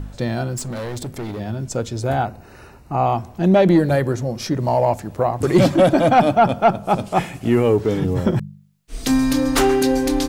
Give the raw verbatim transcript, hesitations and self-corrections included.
in and some areas to feed in and such as that. Uh, and maybe your neighbors won't shoot them all off your property. You hope anyway.